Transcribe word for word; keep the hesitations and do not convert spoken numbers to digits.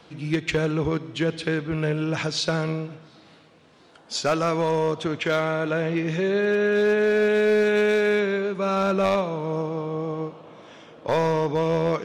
یک الحجة ابن الحسن صلواتك علیه و علی آبائه